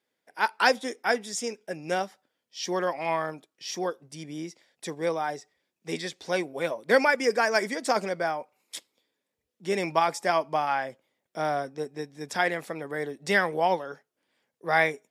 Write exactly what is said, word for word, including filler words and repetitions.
I, I've just, I've just seen enough shorter armed, short D Bs to realize they just play well. There might be a guy, like if you're talking about getting boxed out by uh, the, the, the tight end from the Raiders, Darren Waller, right?